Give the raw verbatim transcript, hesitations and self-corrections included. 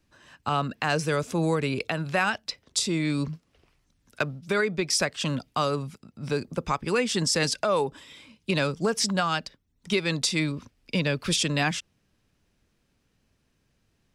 um, as their authority, and that to a very big section of the, the population says, oh, you know, let's not give in to, you know, Christian nationalism.